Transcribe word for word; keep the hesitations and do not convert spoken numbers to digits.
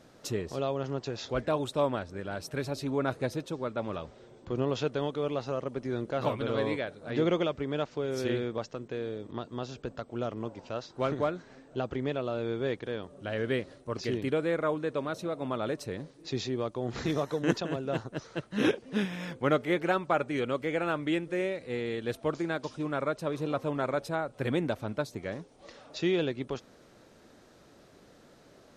noches. Hola, buenas noches. ¿Cuál te ha gustado más? De las tres así buenas que has hecho, ¿cuál te ha molado? Pues no lo sé, tengo que verlas ahora repetido en casa. Pero no me digas. Ahí... Yo creo que la primera fue sí. bastante más, más espectacular, ¿no? Quizás. ¿Cuál, cuál? La primera, la de Bebé, creo. La de Bebé, porque sí. el tiro de Raúl de Tomás iba con mala leche, ¿eh? Sí, sí, iba con, iba con mucha maldad. Bueno, qué gran partido, ¿no? Qué gran ambiente. Eh, el Sporting ha cogido una racha, habéis enlazado una racha tremenda, fantástica, ¿eh? Sí, el equipo...